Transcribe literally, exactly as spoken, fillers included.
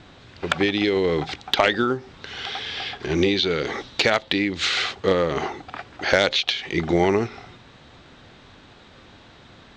a video of Tiger, and he's a captive uh, hatched iguana.